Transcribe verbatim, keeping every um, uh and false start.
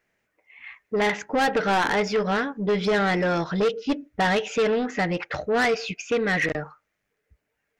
La Squadra Azzurra devient alors l'équipe par excellence avec trois succès majeurs.